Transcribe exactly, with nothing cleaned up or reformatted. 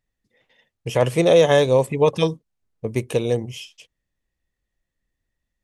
مش عارفين اي حاجة، هو في بطل ما بيتكلمش.